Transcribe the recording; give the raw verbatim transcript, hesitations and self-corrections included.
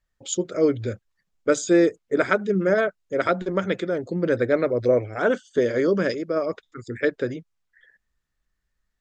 مبسوط قوي بده. بس الى حد ما الى حد ما احنا كده هنكون بنتجنب اضرارها. عارف عيوبها ايه بقى اكتر في الحته دي؟